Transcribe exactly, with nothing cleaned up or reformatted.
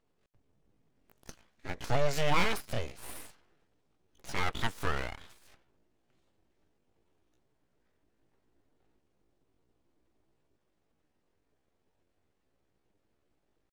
Ecclesiastes, chapter four.